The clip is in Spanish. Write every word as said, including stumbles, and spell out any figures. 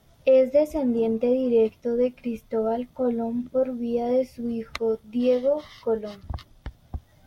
Es descendiente directo de Cristóbal Colón por vía de su hijo Diego Colón.